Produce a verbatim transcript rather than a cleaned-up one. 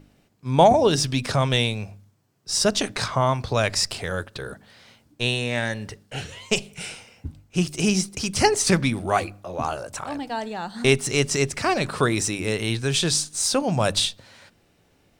Maul is becoming such a complex character, and he, he he's he tends to be right a lot of the time. Oh my god, yeah. It's it's it's kind of crazy. It, it, there's just so much